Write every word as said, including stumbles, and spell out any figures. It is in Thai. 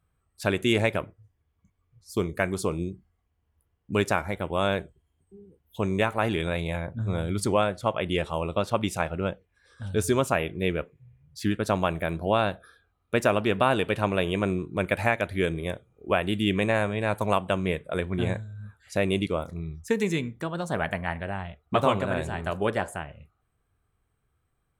charity ให้กับส่วนการกุศลบริจาคให้กับว่าคนยากไร้หรืออะไรเงี้ยรู้สึกว่าชอบไอเดียเขาแล้วก็ชอบดีไซน์เขาด้วยเลยซื้อมาใส่ในแบบชีวิตประจำวันกันเพราะว่าไปจัดระเบียบบ้านหรือไปทำอะไรอย่างเงี้ยมันมันกระแทกกระเทือนอย่างเงี้ยแหวนดีๆไม่น่าไม่น่าต้องรับดาเมจอะไรพวกนี้ใช้นี้ดีกว่าซึ่งจริงๆก็ไม่ต้องใส่แหวนแต่งงานก็ได้บางคนก็ไม่ได้ใส่แต่โบ๊ทอยากใส่